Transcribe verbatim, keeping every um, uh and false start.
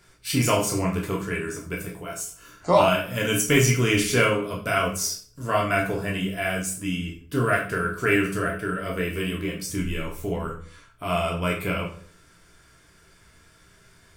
She's also one of the co-creators of Mythic Quest. Cool. Uh, and it's basically a show about Ron McElhenney as the director, creative director of a video game studio for uh, like a